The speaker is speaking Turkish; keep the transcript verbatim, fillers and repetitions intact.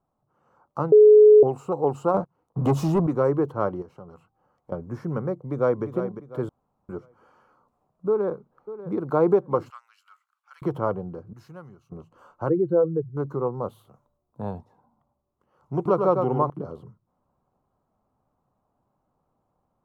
Ancak olsa olsa geçici bir gaybet hali yaşanır. Yani düşünmemek bir gaybetin tezahürüdür. Böyle bir gaybet başlangıçtır. Hareket halinde. Düşünemiyorsunuz. Hareket halinde tefekkür olmaz. Evet. Mutlaka, Mutlaka durmak lazım.